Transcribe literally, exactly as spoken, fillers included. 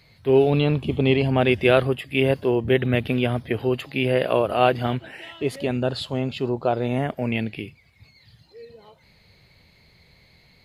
तो ओनियन की पनीरी हमारी तैयार हो चुकी है। तो बेड मेकिंग यहाँ पे हो चुकी है और आज हम इसके अंदर सोइंग शुरू कर रहे हैं ओनियन की।